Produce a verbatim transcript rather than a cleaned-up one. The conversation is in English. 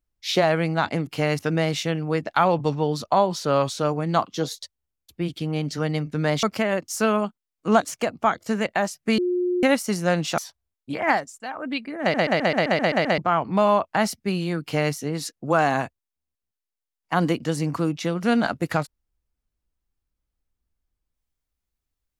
sharing that information with our bubbles also, so we're not just speaking into an information. Okay, so let's get back to the S B cases then, shall we? Yes, that would be good. About more S B U cases where, and it does include children, because